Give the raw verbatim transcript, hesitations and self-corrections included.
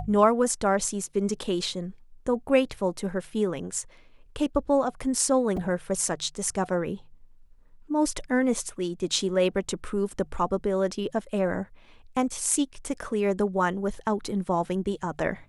Nor was Darcy's vindication, though grateful to her feelings, capable of consoling her for such discovery. Most earnestly did she labor to prove the probability of error, and seek to clear the one without involving the other.